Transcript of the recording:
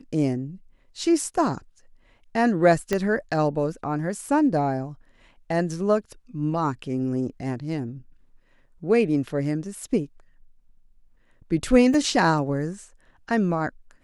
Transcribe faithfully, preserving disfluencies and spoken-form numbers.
in, she stopped and rested her elbows on her sundial and looked mockingly at him, waiting for him to speak. Between the showers, I mark